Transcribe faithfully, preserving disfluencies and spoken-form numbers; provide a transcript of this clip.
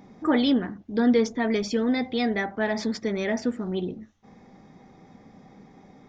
Colima, donde estableció una tienda para sostener a su familia.